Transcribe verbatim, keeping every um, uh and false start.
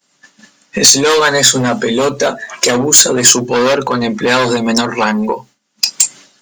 Slogan es una pelota que abusa de su poder con empleados de menor rango.